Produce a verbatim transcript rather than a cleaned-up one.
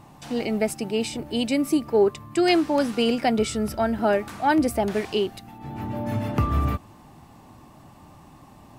Investigation Agency Court to impose bail conditions on her on December eighth.